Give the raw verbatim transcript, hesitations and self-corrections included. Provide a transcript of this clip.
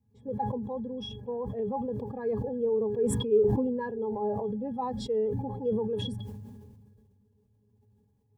Taką podróż po, w ogóle po krajach Unii Europejskiej kulinarną odbywać, kuchnie w ogóle wszystkich